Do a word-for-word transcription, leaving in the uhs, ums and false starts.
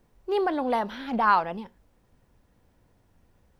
นี่มันโรงแรมห้าดาวนะเนี่ย